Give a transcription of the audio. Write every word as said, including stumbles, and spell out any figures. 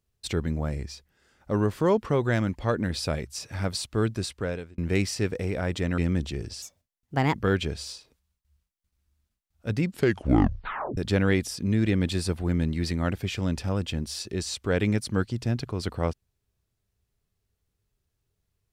disturbing ways. A referral program and partner sites have spurred the spread of invasive A I-generated images. By Matt Burgess. A deepfake web that generates nude images of women using artificial intelligence is spreading its murky tentacles across